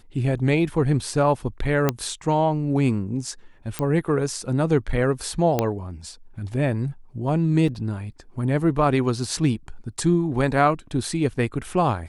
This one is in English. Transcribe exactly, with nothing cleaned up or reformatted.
He had made for himself a pair of strong wings, and for Icarus another pair of smaller ones. And then, one midnight, when everybody was asleep, the two went out to see if they could fly.